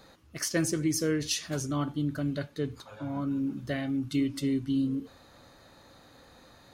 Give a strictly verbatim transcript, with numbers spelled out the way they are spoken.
extensive research has not been conducted on them due to being